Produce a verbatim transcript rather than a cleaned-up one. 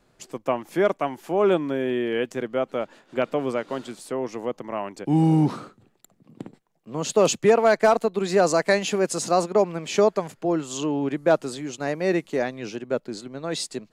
что там Фер, там Фоллен, и эти ребята готовы закончить все уже в этом раунде. Ух! Ну что ж, первая карта, друзья, заканчивается с разгромным счетом в пользу ребят из Южной Америки, они же ребята из Luminosity.